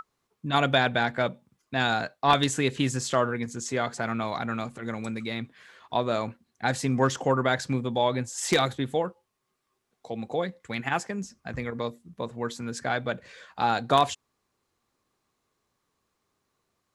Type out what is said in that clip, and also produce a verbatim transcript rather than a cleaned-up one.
not a bad backup. Uh, obviously, if he's a starter against the Seahawks, I don't know. I don't know if they're going to win the game. Although I've seen worse quarterbacks move the ball against the Seahawks before. Colt McCoy, Dwayne Haskins, I think are both both worse than this guy. But uh, Goff